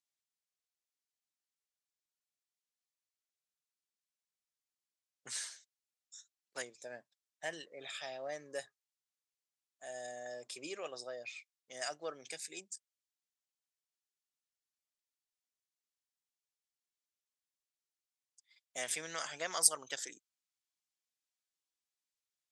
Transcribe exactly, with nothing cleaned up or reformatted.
طيب تمام. هل الحيوان ده آآ كبير والّا صغير؟ يعني أكبر من كَف الإيد؟ يعني في منّه أحجام أصغر من كَف الإيد.